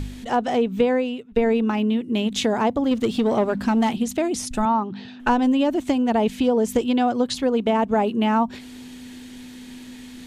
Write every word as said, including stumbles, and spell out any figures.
of a very, very minute nature. I believe that he will overcome that. He's very strong. Um, and the other thing that I feel is that, you know, it looks really bad right now.